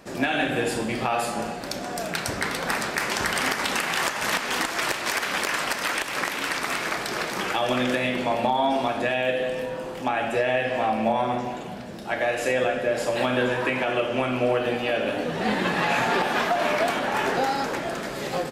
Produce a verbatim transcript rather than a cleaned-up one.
None of this will be possible. I want to thank my mom, my dad, my dad, my mom. I gotta say it like that so one doesn't think I love one more than the other.